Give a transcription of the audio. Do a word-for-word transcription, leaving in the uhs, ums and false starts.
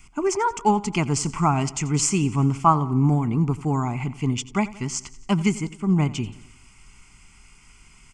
I was not altogether surprised to receive on the following morning, before I had finished breakfast, a visit from Reggie.